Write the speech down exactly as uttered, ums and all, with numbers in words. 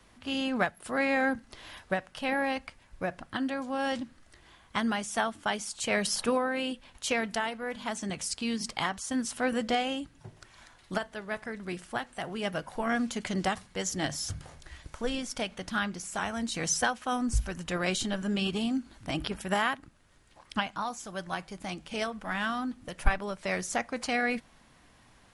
Rep Freer, Rep Carrick, Rep Underwood, and myself, Vice Chair Story. Chair Dybert has an excused absence for the day. Let the record reflect that we have a quorum to conduct business. Please take the time to silence your cell phones for the duration of the meeting. Thank you for that. I also would like to thank Cale Brown, the Tribal Affairs Secretary,